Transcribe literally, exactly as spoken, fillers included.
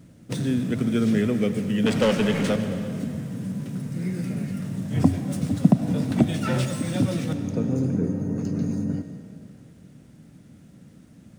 ਜੀ ਇੱਕ ਦੂਜੇ ਦਾ ਮੇਲ ਹੋਊਗਾ ਕੋਈ ਬਿਜ਼ਨਸ ਤੌਰ 'ਤੇ ਜੇ ਕਿੱਦਾਂ